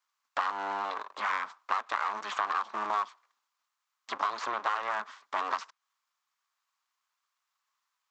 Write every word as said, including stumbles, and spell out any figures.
dann ja, bleibt ja eigentlich dann auch nur noch die Bronzemedaille, denn das